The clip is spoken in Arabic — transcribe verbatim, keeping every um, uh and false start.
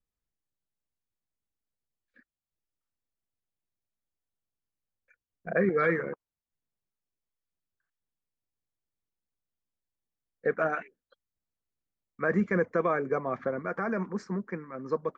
ايوه ايوه. يبقى ما دي كانت تبع الجامعه فعلا بقى. تعالى بص، ممكن نظبط